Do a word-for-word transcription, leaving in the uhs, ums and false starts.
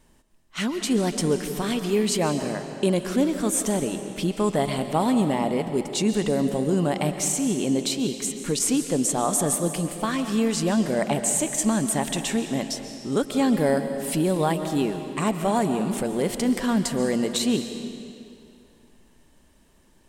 How would you like to look five years younger? In a clinical study, people that had volume added with Juvederm Voluma X C in the cheeks perceived themselves as looking five years younger at six months after treatment. Look younger, feel like you. Add volume for lift and contour in the cheek.